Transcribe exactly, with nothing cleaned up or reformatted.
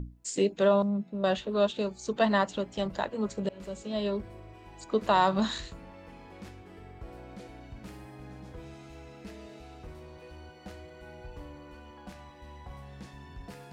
Se pronto, eu acho que eu gosto que o Supernatural tinha um bocado de música deles assim, aí eu escutava.